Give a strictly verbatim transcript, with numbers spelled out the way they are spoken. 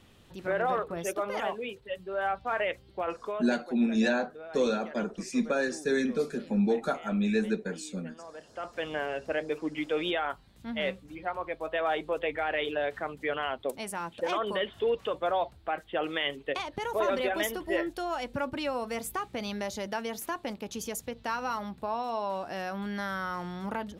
Pero per secondo però... me lui se doveva fare qualcosa. La comunidad toda participa de este evento que convoca a miles de personas. No, Verstappen sarebbe fuggito via uh-huh. e diciamo che poteva ipotecare il campionato. Esatto. Se ecco. non del tutto, però parzialmente. Eh, però Poi, Fabri, ovviamente... a questo punto è proprio Verstappen invece, da Verstappen che ci si aspettava un po' eh, una, un raggi-